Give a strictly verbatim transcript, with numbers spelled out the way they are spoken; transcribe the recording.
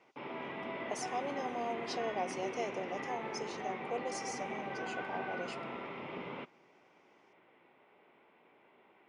از همین آمار میشه به وضعیت عدالت آموزشی در کل سیستم آموزش و پرورش برد.